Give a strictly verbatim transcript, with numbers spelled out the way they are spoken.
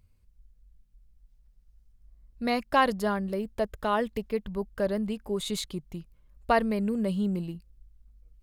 ਮੈਂ ਘਰ ਜਾਣ ਲਈ ਤਤਕਾਲ ਟਿਕਟ ਬੁੱਕ ਕਰਨ ਦੀ ਕੋਸ਼ਿਸ਼ ਕੀਤੀ ਪਰ ਮੈਨੂੰ ਨਹੀਂ ਮਿਲੀ।